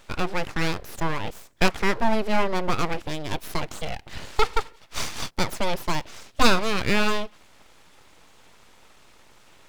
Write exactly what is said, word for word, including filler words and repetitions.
every client's stories. I can't believe you remember everything. It's so cute. That's really sweet. Yeah, yeah, I...